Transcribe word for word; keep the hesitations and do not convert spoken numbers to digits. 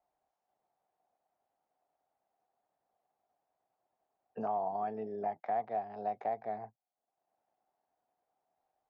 No, la caca, la caca.